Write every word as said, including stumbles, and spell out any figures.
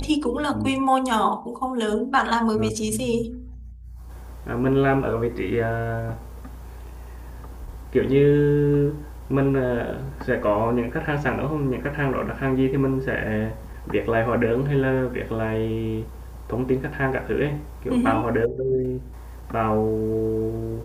Thì cũng là quy mô nhỏ, cũng không lớn. Bạn làm ở vị trí gì? À, mình làm ở vị trí à, kiểu như mình à, sẽ có những khách hàng sẵn đó không, những khách hàng đó đặt hàng gì thì mình sẽ viết lại hóa đơn hay là viết lại thông tin khách hàng các thứ ấy, kiểu Ừ. vào hóa đơn rồi vào